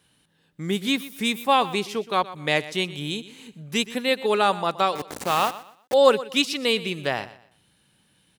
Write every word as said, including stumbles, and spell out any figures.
मिगी फीफा विश्व कप मैचें गी दिक्खने कोला मता उत्साह होर किश नेईं दिंदा ऐ।